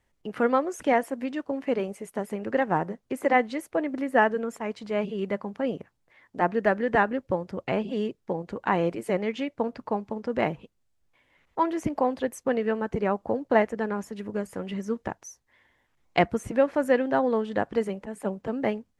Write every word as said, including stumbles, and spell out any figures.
Informamos que essa videoconferência está sendo gravada e será disponibilizada no site de R I da companhia, w w w ponto r i ponto aeris energy ponto com ponto b r, onde se encontra disponível o material completo da nossa divulgação de resultados. É possível fazer um download da apresentação também